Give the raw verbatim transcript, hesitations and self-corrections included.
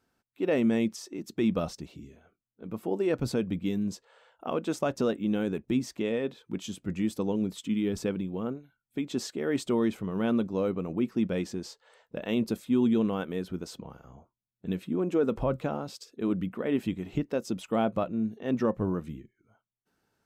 G'day mates, it's Bee Buster here, and before the episode begins, I would just like to let you know that Be Scared, which is produced along with Studio seventy-one, features scary stories from around the globe on a weekly basis that aim to fuel your nightmares with a smile. And if you enjoy the podcast, it would be great if you could hit that subscribe button and drop a review.